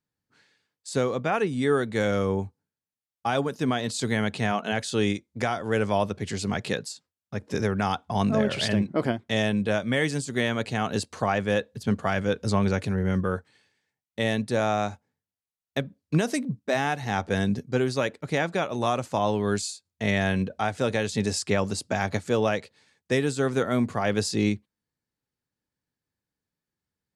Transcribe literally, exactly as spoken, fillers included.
So about a year ago, I went through my Instagram account and actually got rid of all the pictures of my kids. Like they're not on there. Oh, interesting. And, okay. And uh, Mary's Instagram account is private. It's been private as long as I can remember. And, uh, and nothing bad happened, but it was like, okay, I've got a lot of followers and I feel like I just need to scale this back. I feel like they deserve their own privacy.